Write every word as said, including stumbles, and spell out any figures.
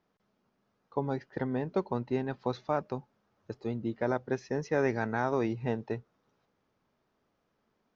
Como excremento contiene fosfato, esto indica la presencia de ganado y gente.